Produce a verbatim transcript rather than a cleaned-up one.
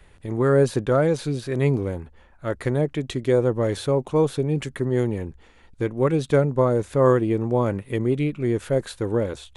And whereas the dioceses in England are connected together by so close an intercommunion that what is done by authority in one immediately affects the rest,